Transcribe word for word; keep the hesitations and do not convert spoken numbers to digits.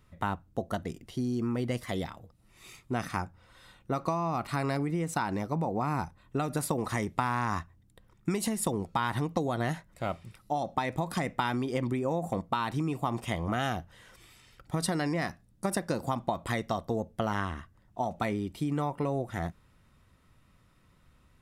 ปลาปกติที่ไม่ได้เขย่านะครับแล้วก็ทางนักวิทยาศาสตร์เนี่ยก็บอกว่าเราจะส่งไข่ปลาไม่ใช่ส่งปลาทั้งตัวนะครับออกไปเพราะไข่ปลามีเอมบริโอของปลาที่มีความแข็งมากเพราะฉะนั้นเนี่ยก็จะเกิดความปลอดภัยต่อตัวปลาออกไปที่นอกโลกฮะ